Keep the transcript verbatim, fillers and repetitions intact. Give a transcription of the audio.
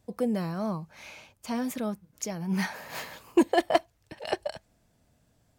못 끝나요. 자연스럽지 않았나?